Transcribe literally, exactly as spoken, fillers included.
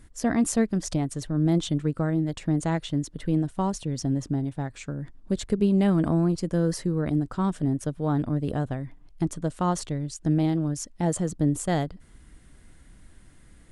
Certain circumstances were mentioned regarding the transactions between the Fosters and this manufacturer, which could be known only to those who were in the confidence of one or the other, and to the Fosters the man was, as has been said,